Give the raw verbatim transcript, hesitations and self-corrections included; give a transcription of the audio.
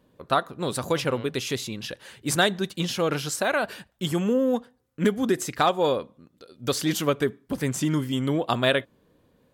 так, ну, захоче mm-hmm. робити щось інше. І знайдуть іншого режисера, і йому не буде цікаво досліджувати потенційну війну Америки